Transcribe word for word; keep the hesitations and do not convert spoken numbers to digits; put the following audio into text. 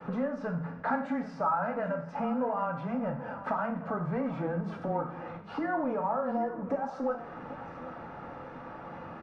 and countryside and obtain lodging and find provisions, for here we are in a desolate